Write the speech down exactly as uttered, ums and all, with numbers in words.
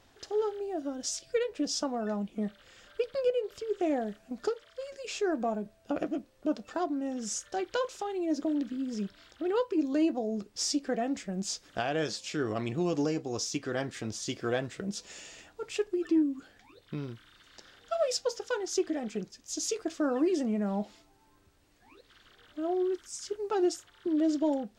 Tell me about a secret entrance somewhere around here. We can get in through there. I'm completely sure about it. Uh, but the problem is, I doubt finding it is going to be easy. I mean, it won't be labeled secret entrance. That is true. I mean, who would label a secret entrance secret entrance? What should we do? Hmm. How are we supposed to find a secret entrance? It's a secret for a reason, you know. Well, it's hidden by this invisible